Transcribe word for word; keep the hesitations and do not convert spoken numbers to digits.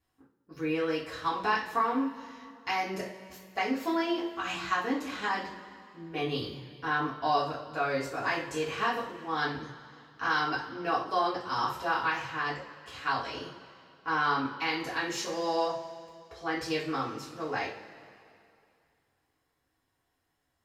really come back from. And thankfully, I haven't had many um, of those, but I did have one um, not long after I had Callie. Um, and I'm sure plenty of mums relate